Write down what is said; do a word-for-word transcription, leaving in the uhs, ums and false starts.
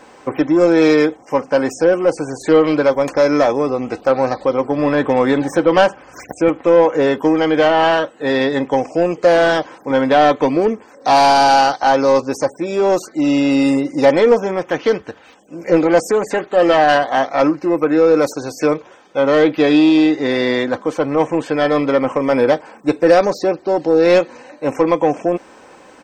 El objetivo de fortalecer la asociación de la Cuenca del Lago, donde estamos las cuatro comunas, y como bien dice Tomás, ¿cierto? Eh, con una mirada eh, en conjunta, una mirada común a, a los desafíos y, y anhelos de nuestra gente. En relación, ¿cierto?, a la, a, al último periodo de la asociación, la verdad es que ahí eh, las cosas no funcionaron de la mejor manera y esperamos, ¿cierto?, poder en forma conjunta